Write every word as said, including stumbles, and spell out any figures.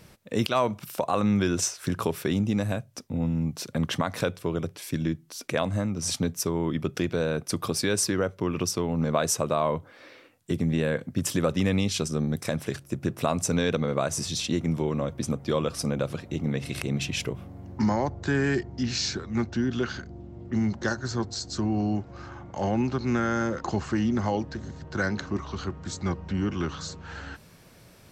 Ich glaube vor allem, weil es viel Koffein drin hat und einen Geschmack hat, den relativ viele Leute gerne haben. Das ist nicht so übertrieben zuckersüß wie Red Bull oder so. Und man weiss halt auch irgendwie ein bisschen, was drin ist. Also man kennt vielleicht die Pflanzen nicht, aber man weiss, es ist irgendwo noch etwas Natürliches und nicht einfach irgendwelche chemischen Stoffe. Mate ist natürlich im Gegensatz zu anderen koffeinhaltigen Getränken wirklich etwas Natürliches.